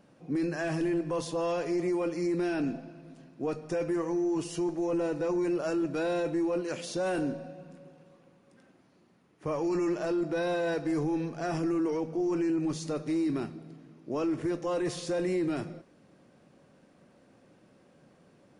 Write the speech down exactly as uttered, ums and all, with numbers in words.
من أهل البصائر والإيمان واتبعوا سبل ذوي الألباب والإحسان. فأولو الألباب هم أهل العقول المستقيمة والفطر السليمة.